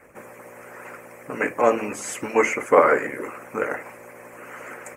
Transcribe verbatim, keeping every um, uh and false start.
Let me unsmushify you there.